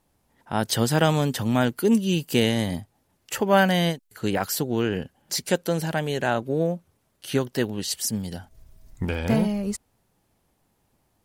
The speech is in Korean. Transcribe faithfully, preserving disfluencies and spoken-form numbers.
아, 저 사람은 정말 끈기 있게 초반에 그 약속을 지켰던 사람이라고 기억되고 싶습니다. 네. 네.